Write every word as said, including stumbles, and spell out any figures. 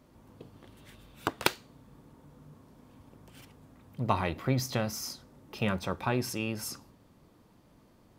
The High Priestess, Cancer, Pisces.